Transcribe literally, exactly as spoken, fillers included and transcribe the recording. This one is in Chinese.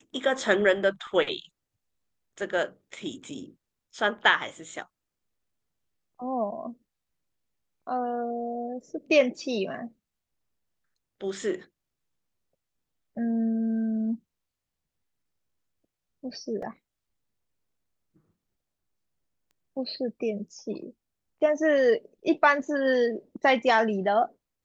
一个成人的腿这个体积算大还是小？哦，呃，是电器吗？不是，嗯，不是啊，不是电器，但是一般是在家里的。